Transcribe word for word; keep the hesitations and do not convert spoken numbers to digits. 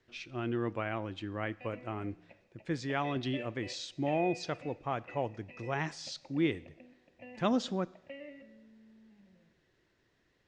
uh, neurobiology, right? But on the physiology of a small cephalopod called the glass squid. Tell us what